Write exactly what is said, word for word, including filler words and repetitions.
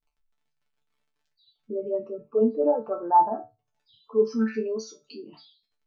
Mediante el puente La Tablada cruza el río Suquía.